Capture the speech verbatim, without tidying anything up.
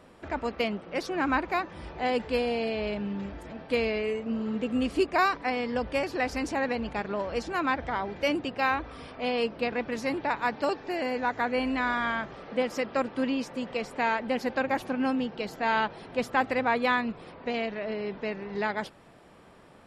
Potent es una marca eh, que, que dignifica eh, lo que és l'essència de Benicarló. És una marca autèntica eh, que representa a tota la cadena del sector turístic, que està, del sector gastronòmic que està, que està treballant per, eh, per la gastronomia.